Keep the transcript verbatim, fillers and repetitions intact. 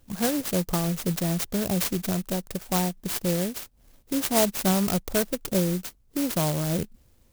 Hurry, said Polly, said Jasper, as she jumped up to fly up the stairs. He's had some of perfect age. He's all right.